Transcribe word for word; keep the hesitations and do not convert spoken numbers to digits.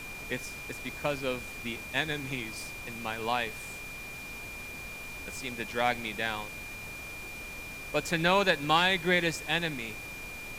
It's, it's because of the enemies in my life that seem to drag me down. But to know that my greatest enemy